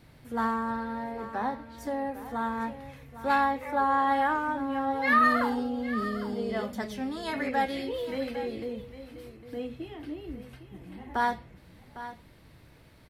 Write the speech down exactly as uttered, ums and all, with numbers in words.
Fly, butterfly, fly, fly on your knee. Touch your knee, everybody. Lay, lay, lay, lay here, lay. But, but.